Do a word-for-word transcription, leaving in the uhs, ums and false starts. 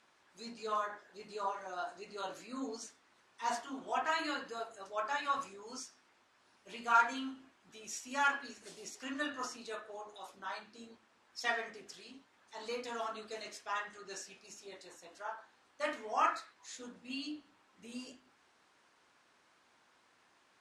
with your with your uh, with your views as to what are your the, what are your views regarding the C R P, the Criminal Procedure Code of nineteen seventy-three, and later on you can expand to the C P C H, et cetera. That what should be the